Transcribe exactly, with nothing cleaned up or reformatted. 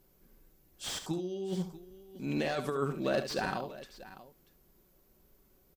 School never lets out.